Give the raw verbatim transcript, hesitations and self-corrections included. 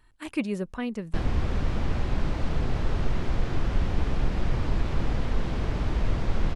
I could use a pint of that.